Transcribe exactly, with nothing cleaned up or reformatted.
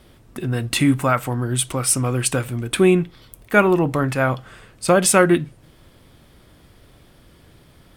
and then two platformers plus some other stuff in between. Got a little burnt out, so I decided